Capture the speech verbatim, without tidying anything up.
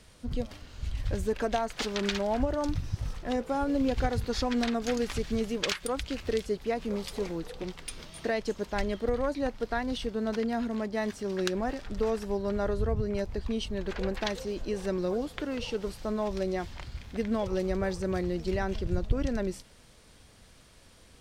З кадастровим номером певним, яка розташована на вулиці Князів Острозьких, тридцять п'ять у місті Луцьку. Третє питання. Про розгляд питання щодо надання громадянці Лимар дозволу на розроблення технічної документації із землеустрою щодо встановлення відновлення меж земельної ділянки в натурі на місці